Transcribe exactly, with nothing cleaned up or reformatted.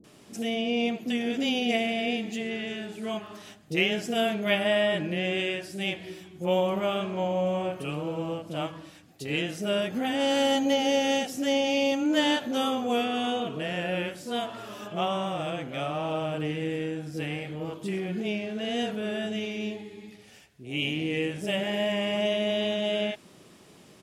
Sleep through the ages roll, 'tis the grandest sleep for a mortal tongue. 'Tis the grandest sleep that the world e'er saw. Our God is able to deliver thee. He is able.